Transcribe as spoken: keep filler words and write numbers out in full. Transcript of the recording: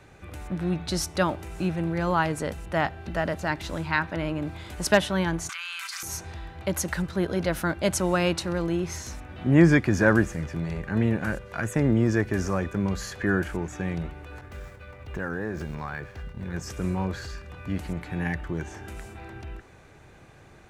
We just don't even realize it, that, that it's actually happening, and especially on stage, it's, it's a completely different, it's a way to release. Music is everything to me. I mean, I, I think music is like the most spiritual thing there is in life. You know, it's the most you can connect with